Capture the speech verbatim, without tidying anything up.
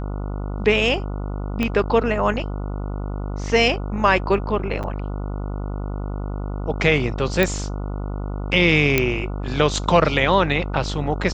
B. Vito Corleone. C. Michael Corleone. Ok, entonces eh, los Corleone asumo que